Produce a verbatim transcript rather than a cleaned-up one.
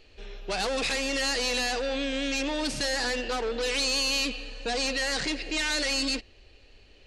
وأوحينا إلى أم موسى أن أرضعيه فإذا خفت عليه